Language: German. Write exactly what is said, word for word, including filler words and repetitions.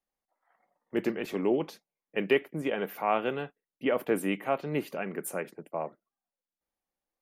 Mit dem Echolot entdeckten sie eine Fahrrinne, die auf der Seekarte nicht eingezeichnet war.